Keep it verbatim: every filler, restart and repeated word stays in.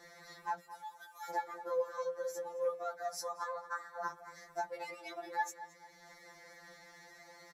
Jangan tersebut merupakan soal akhlak, tapi dirinya berkasih.